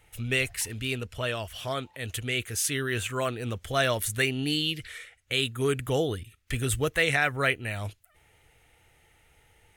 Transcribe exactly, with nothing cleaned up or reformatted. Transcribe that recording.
mix and be in the playoff hunt and to make a serious run in the playoffs, they need a good goalie, because what they have right now,